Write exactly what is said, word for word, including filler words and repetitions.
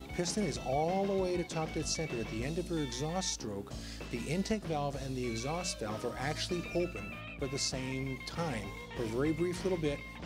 Piston is all the way to top dead center. At the end of your exhaust stroke, the intake valve and the exhaust valve are actually open for the same time, for a very brief little bit,